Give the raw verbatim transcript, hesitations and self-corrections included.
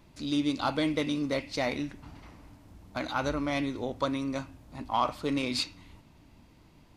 leaving, abandoning that child, and other man is opening an orphanage